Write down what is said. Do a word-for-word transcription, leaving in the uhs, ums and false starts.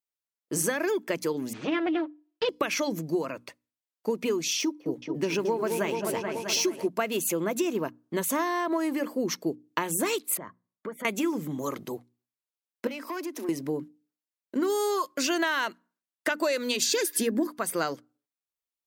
зарыл котел в землю и пошел в город. Купил щуку да живого зайца. Щуку повесил на дерево на самую верхушку, а зайца посадил в морду. Приходит в избу. «Ну, жена, какое мне счастье Бог послал!